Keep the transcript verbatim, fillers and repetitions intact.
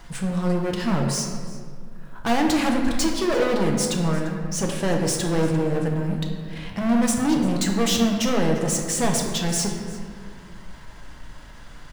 From Hollywood House. I am to have a particular audience tomorrow, said Fergus to Waverley overnight, and you must meet me to wish me joy of the success which I see.